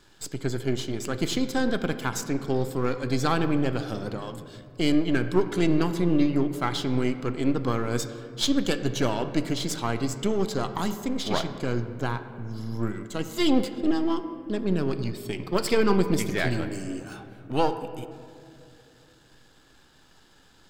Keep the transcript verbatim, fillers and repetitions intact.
It's because of who she is. Like if she turned up at a casting call for a, a designer we never heard of in, you know, Brooklyn, not in New York Fashion Week, but in the boroughs, she would get the job because she's Heidi's daughter. I think she right. should go that route. I think, you know what? Let me know what you think. What's going on with Mister Exactly. Clooney? Well,